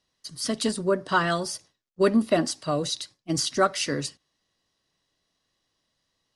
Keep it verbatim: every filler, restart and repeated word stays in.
such as wood piles, wooden fence posts, and structures.